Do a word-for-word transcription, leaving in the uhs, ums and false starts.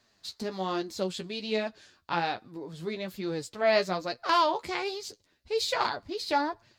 him on social media. I was reading a few of his threads. I was like, oh, okay, he's he's sharp. He's sharp.